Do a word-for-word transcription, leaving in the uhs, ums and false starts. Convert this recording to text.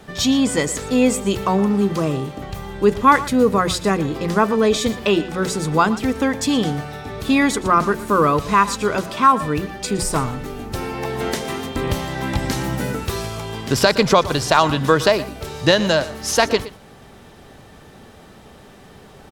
Jesus is the only way. With part two of our study in Revelation eight, verses one through thirteen, here's Robert Furrow, pastor of Calvary, Tucson. The second trumpet is sounded in verse eight. Then the second